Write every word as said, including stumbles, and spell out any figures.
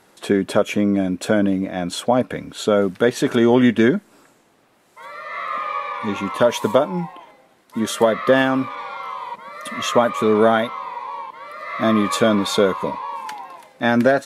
to touching and turning and swiping. So basically all you do is you touch the button, you swipe down, you swipe to the right, and you turn the circle. And that's